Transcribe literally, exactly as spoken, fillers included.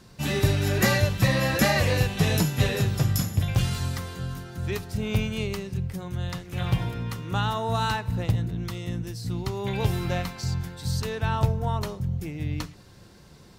Fifteen years have come and gone. My wife handed me this old axe. She said, I wanna hear you